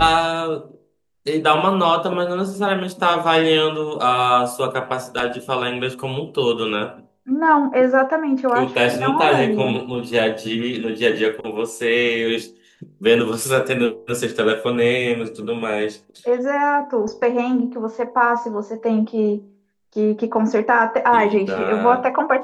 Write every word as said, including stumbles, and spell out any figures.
Ah, ele dá uma nota, mas não necessariamente está avaliando a sua capacidade de falar inglês como um todo, né? Não, exatamente, eu Que o acho que teste não não tá ali avalia. como no dia a dia, no dia a dia com vocês, vendo vocês atendendo seus telefonemas e tudo mais. Exato, os perrengues que você passa e você tem que, que, que consertar. Até- Ai, gente, eu vou até Exato. compartilhar.